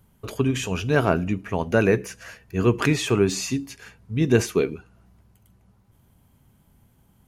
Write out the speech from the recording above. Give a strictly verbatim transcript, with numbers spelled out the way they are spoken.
L'introduction générale du plan Dalet est reprise sur le site Midasweb.